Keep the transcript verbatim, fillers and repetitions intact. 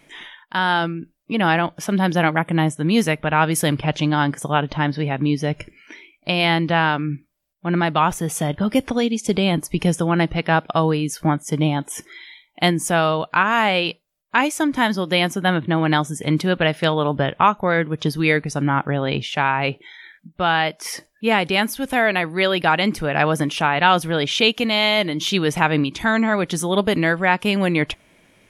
Um, you know, I don't, sometimes I don't recognize the music, but obviously I'm catching on because a lot of times we have music. And um, one of my bosses said, go get the ladies to dance because the one I pick up always wants to dance. And so I, I sometimes will dance with them if no one else is into it, but I feel a little bit awkward, which is weird because I'm not really shy. But yeah, I danced with her and I really got into it. I wasn't shy at all. I was really shaking it and she was having me turn her, which is a little bit nerve wracking when you're t-